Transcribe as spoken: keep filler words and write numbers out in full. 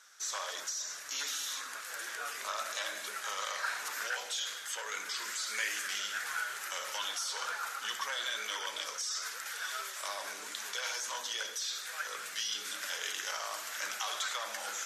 Sides, if uh, and uh, what foreign troops may be uh, on its soil, Ukraine and no one else. Um, there has not yet uh, been a, uh, an outcome of